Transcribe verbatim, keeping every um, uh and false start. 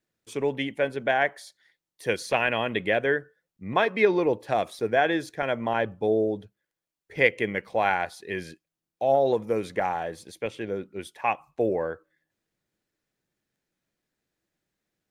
versatile defensive backs to sign on together might be a little tough. So that is kind of my bold pick in the class, is all of those guys, especially those, those top four,